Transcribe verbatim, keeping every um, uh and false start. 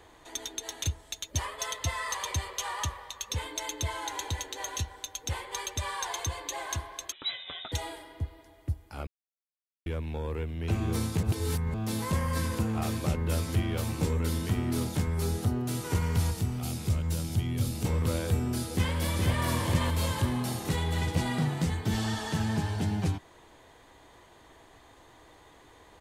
Amore mio, amada mia, amore mio, amada mia, amore.